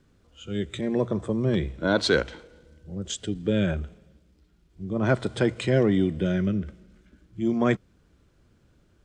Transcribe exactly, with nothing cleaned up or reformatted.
So you came looking for me? That's it. Well, it's too bad. I'm gonna have to take care of you, Diamond. You might...